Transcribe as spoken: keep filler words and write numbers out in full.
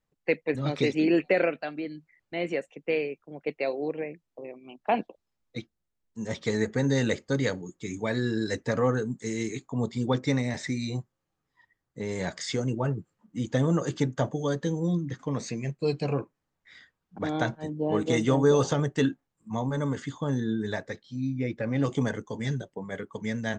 Te, pues no, no sé que, si el terror también me decías que te, como que te aburre, obvio, me encanta. es, es que depende de la historia, porque igual el terror eh, es como que igual tiene así eh, acción igual. Y también uno, es que tampoco tengo un desconocimiento de terror, Ah, bastante, ya, ya, porque ya, yo veo ya. solamente, el- más o menos me fijo en la taquilla y también lo que me recomiendan, pues me recomiendan